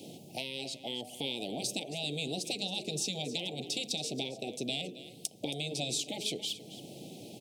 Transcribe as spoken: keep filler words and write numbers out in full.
as our Father. What's that really mean? Let's take a look and see what God would teach us about that today by means of the Scriptures.